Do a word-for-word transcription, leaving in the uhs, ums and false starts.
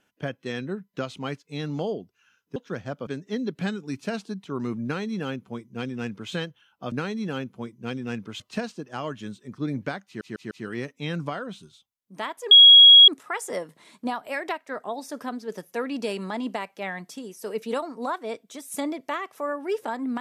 pet dander, dust mites, and mold. The Ultra H E P have been independently tested to remove ninety-nine point nine nine percent of ninety-nine point nine nine percent tested allergens, including bacteria and viruses. That's impressive. Now, Air Ductor also comes with a thirty day money-back guarantee, so if you don't love it, just send it back for a refund.